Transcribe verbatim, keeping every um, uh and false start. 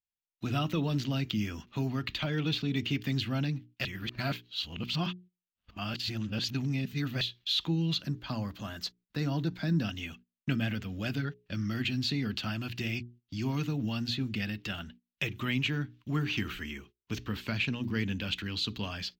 Without the ones like you, who work tirelessly to keep things running, schools and power plants, they all depend on you. No matter the weather, emergency, or time of day, you're the ones who get it done. At Grainger, we're here for you with professional-grade industrial supplies.